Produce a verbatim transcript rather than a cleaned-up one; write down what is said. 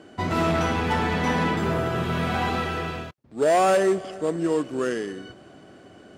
Rise from your grave.